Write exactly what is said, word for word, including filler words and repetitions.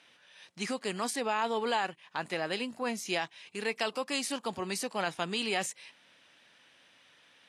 Dijo que no se va a doblar ante la delincuencia y recalcó que hizo el compromiso con las familias